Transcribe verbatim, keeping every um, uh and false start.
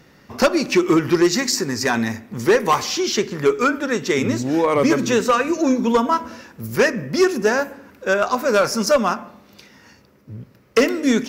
Tabii ki öldüreceksiniz yani ve vahşi şekilde öldüreceğiniz bir cezayı uygulama ve bir de e, affedersiniz ama en büyük